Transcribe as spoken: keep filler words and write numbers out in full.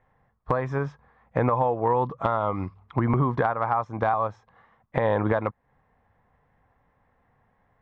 places in the whole world. Um, we moved out of a house in Dallas, and we got an